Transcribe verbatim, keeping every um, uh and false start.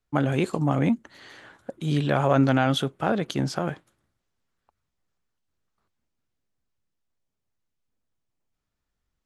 malos hijos más bien, y los abandonaron sus padres, quién sabe.